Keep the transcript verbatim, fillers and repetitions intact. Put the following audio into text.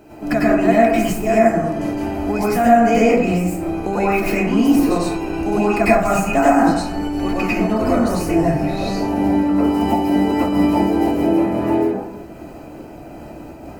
caminar cristiano, o están débiles, o enfermizos, o incapacitados, porque no conocen a Dios.